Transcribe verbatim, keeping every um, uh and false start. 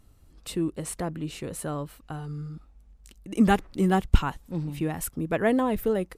to establish yourself um, in that in that path, mm-hmm. if you ask me. But right now, I feel like